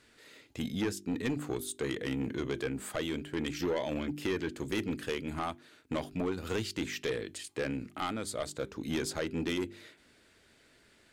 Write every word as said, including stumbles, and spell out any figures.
Die ersten Infos, die ein über den vierundzwanzig Jahre alten Kerl zu weten kriegen ha, noch mal richtig stellt, denn eines als der tu ihrs heiden de,